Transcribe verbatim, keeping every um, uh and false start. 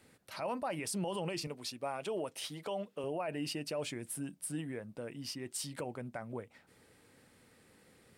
台湾吧也是某种类型的补习班啊，就我提供额外的一些教学资资源的一些机构跟单位。